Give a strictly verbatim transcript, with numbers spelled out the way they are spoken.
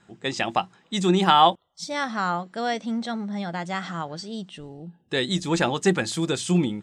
跟想法。易竹你好。是啊，好，各位听众朋友大家好，我是易竹。对，易竹，我想说这本书的书名